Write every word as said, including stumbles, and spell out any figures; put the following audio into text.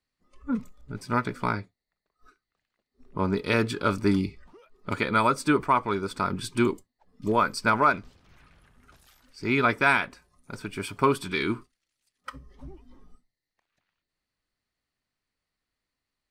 Oh, it's an Arctic flag. On the edge of the... Okay, now let's do it properly this time. Just do it once. Now run. See, like that. That's what you're supposed to do.